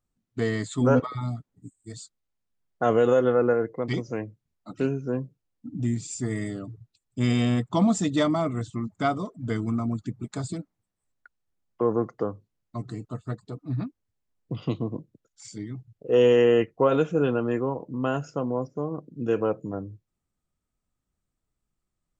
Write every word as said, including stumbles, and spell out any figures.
de Da- Zumba y eso. a ver, dale, dale, a ver ¿Sí? cuántos hay. Ok. Sí, sí, sí. Dice, eh, ¿cómo se llama el resultado de una multiplicación? Producto. Ok, perfecto. Ujú. Sí. Eh, ¿cuál es el enemigo más famoso de Batman?